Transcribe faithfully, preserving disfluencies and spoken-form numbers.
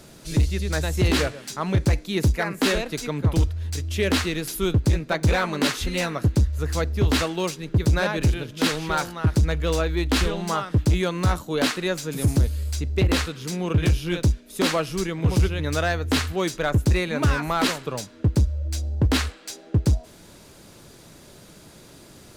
Летит на север, а мы такие с концертиком тут. Черти рисуют пентаграммы на членах. Захватил в заложники в набережных Челнах. На голове челма, ее нахуй отрезали мы. Теперь этот жмур лежит, все в ажуре, мужик. Мне нравится твой простреленный маструм.